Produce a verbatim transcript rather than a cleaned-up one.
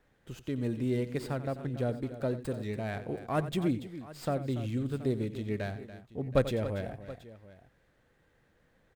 तुष्टि मिलती है कि साडा पंजाबी कल्चर जिहड़ा है वो अज भी साडी यूथ दे विच जिहड़ा है वो बचिया होया है।